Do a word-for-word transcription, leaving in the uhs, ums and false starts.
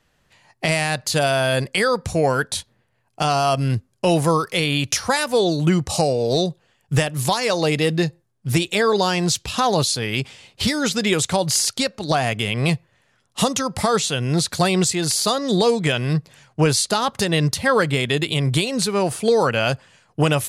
at uh, an airport um, over a travel loophole that violated the airline's policy. Here's the deal. It's called skip lagging. Hunter Parsons claims his son Logan was stopped and interrogated in Gainesville, Florida, when a